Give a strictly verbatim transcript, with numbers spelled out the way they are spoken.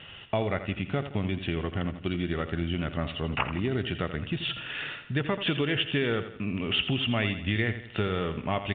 au ratificat Convenția Europeană cu privire la televiziunea transfrontalieră, citat închis. De fapt, se dorește, spus mai direct, aplicarea